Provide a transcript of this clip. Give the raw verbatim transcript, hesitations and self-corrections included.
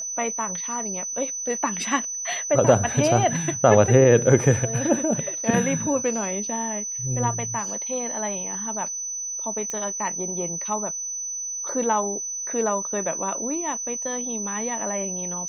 ไปต่างชาติอย่างเงี้ยเอ้ยไปต่างชาติไปเราต่างประเทใช่ศ ต่างประเทศโอเค เออเออรีบพูดไปหน่อยใช่อืเวลาไปต่างมประเทศอะไรอย่างเงี้ยค่ะแบบพอไปเจออากาศเย็นๆเข้าแบบคือเราคือเราเคยแบบว่าอุ้ยอยากไปเจอหิมะอยากอะไรอย่างงี้เนาะ